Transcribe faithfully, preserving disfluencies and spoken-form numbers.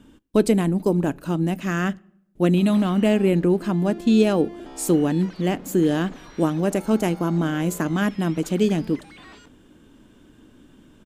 พจนานุกรม .com นะคะวันนี้น้องๆได้เรียนรู้คำว่าเที่ยวสวนและเสือหวังว่าจะเข้าใจความหมายสามารถนำไปใช้ได้อย่างถูก